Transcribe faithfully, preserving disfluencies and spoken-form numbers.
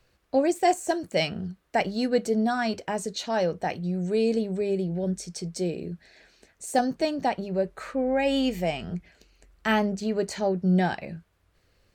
Or is there something that you were denied as a child that you really, really wanted to do? Something that you were craving and you were told no?